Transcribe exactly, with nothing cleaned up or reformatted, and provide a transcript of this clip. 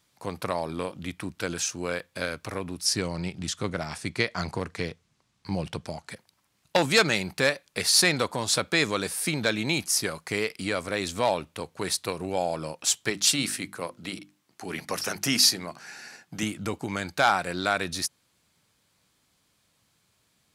controllo di tutte le sue eh, produzioni discografiche, ancorché molto poche. Ovviamente, essendo consapevole fin dall'inizio che io avrei svolto questo ruolo specifico, di, pur importantissimo, di documentare la registrazione